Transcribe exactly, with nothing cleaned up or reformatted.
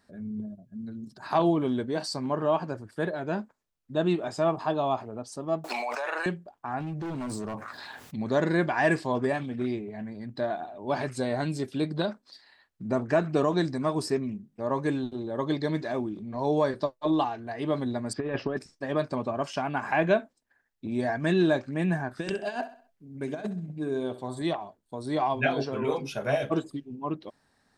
ان ان التحول اللي بيحصل مره واحده في الفرقه ده ده بيبقى سبب حاجه واحده، ده بسبب مدرب عنده نظره، مدرب عارف هو بيعمل ايه. يعني انت واحد زي هانزي فليك ده ده بجد راجل دماغه سم، ده راجل راجل جامد قوي ان هو يطلع اللعيبه من اللمسيه، شويه لعيبه انت ما تعرفش عنها حاجه، يعمل لك منها فرقه بجد فظيعه فظيعه. لا، مش وكلهم شباب. مارسي ومارتا